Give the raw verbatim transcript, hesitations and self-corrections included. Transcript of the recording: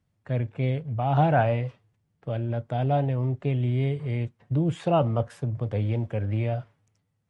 करके बाहर आए तो अल्लाह ताला ने उनके लिए एक दूसरा मकसद मुतय्यन कर दिया